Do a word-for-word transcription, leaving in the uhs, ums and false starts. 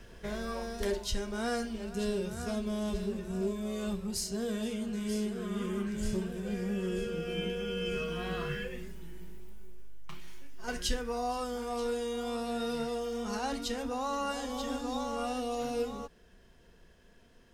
در کمند خمم روی حسینی هر که با هر که با